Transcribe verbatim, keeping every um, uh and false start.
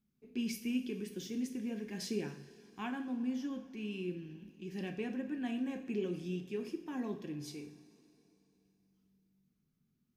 πίστη και εμπιστοσύνη στη διαδικασία. Άρα νομίζω ότι η θεραπεία πρέπει να είναι επιλογή και όχι παρότρινση.